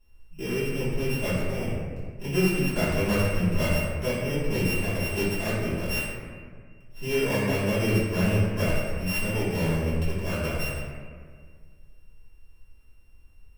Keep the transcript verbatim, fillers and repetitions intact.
There is no place like home. In this respect, I must confess that no place has which I could rest. Here on my mother's brown breast, we settled on and took our rest.